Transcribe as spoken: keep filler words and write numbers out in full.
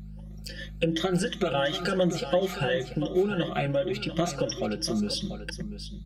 Im Transitbereich kann man sich aufhalten, ohne noch einmal durch die Passkontrolle zu müssen.